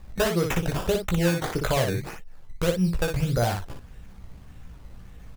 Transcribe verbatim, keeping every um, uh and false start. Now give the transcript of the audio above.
Douglas took a step towards the cottage. Breton pulled him back.